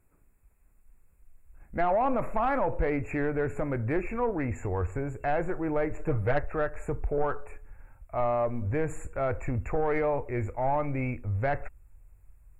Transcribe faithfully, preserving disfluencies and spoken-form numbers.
Now on the final page here, there's some additional resources as it relates to Vectrex support. Um, this uh, tutorial is on the Vectrex